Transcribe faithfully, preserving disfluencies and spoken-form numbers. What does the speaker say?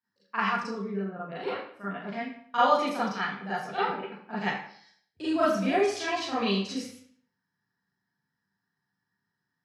I have to read a little bit yeah. from it, okay? I will take some time, if that's okay. Oh, yeah. Okay. It was very strange for me to